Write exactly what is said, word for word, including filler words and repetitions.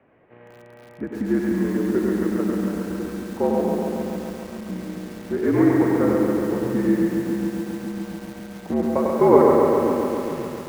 ¿Cómo? Es muy importante porque como factor